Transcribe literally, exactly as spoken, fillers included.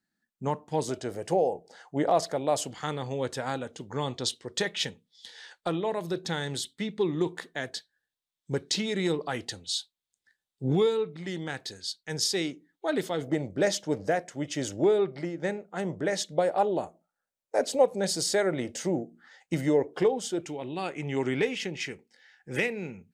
not positive at all. We ask Allah subhanahu wa ta'ala to grant us protection. A lot of the times people look at material items, worldly matters, and say, well, if I've been blessed with that which is worldly, then I'm blessed by Allah. That's not necessarily true. If you're closer to Allah in your relationship, then